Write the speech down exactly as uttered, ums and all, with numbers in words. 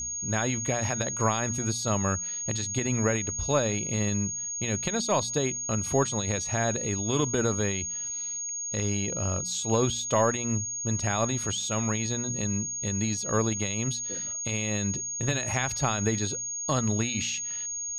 Now you've got had that grind through the summer and just getting ready to play. In you know, Kennesaw State unfortunately has had a little bit of a a uh, slow starting mentality for some reason in in these early games, yeah. and and then at halftime they just unleash.